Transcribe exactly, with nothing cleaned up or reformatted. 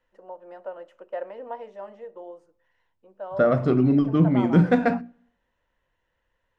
movimento à noite, porque era mesmo uma região de idoso. Então, Tava todo mundo eu ficava dormindo. lá.